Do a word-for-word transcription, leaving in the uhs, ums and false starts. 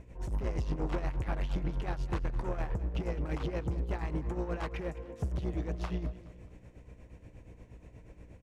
ステージの上から響かしてた声、ゲーマーみたいに暴落、スキルがち